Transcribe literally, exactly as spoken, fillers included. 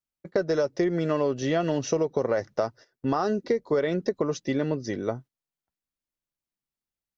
Cerca della terminologia non solo corretta, ma anche coerente con lo stile Mozilla.